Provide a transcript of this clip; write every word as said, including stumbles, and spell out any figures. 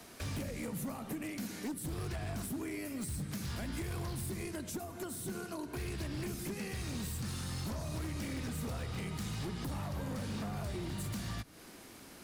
Day of reckoning into their winds, and you will see the Joker soon will be the new kings. All we need is lightning with power and might.